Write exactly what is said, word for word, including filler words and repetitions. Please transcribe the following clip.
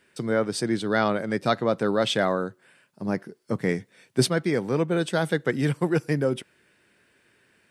some of the other cities around, and they talk about their rush hour. I'm like, okay, this might be a little bit of traffic, but you don't really know.